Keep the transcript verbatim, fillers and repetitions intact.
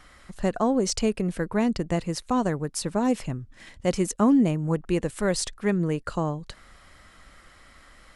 had always taken for granted that his father would survive him, that his own name would be the first grimly called.